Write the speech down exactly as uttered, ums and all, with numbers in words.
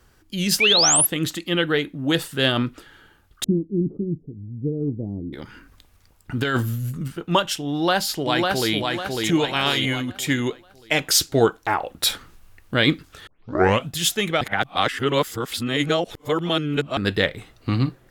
easily allow things to integrate with them to increase their value. They're v- much less likely, less likely to allow likely, you likely, to likely. export out, right? Right. Just think about that. I should have for Snagel for Monday on the day. Mm-hmm.